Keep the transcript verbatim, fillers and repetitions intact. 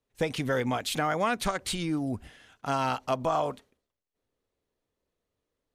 Thank you very much. Now, I want to talk to you uh, about